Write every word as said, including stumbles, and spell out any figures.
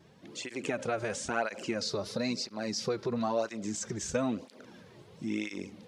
Tive que atravessar aqui à sua frente, mas foi por uma ordem de inscrição e